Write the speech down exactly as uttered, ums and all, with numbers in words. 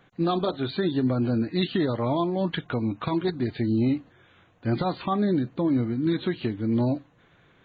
number to say you man then e here around long to come can't get the thing then that's honey don't you need to hear no